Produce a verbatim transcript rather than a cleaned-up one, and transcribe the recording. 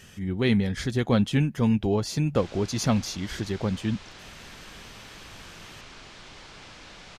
与卫冕世界冠军争夺新的国际象棋世界冠军。